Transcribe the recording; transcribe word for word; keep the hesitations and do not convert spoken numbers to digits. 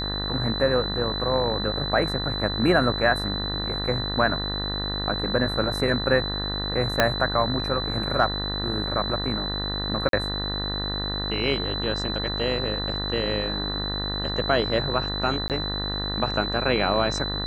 con gente de, de, otro, de otros países, pues, que admiran lo que hacen. Y es que, bueno, aquí en Venezuela siempre eh, se ha destacado mucho lo que es el rap, el rap latino, ¿no crees? Sí, yo, yo siento que este, este, este país es bastante, bastante arraigado a esa cultura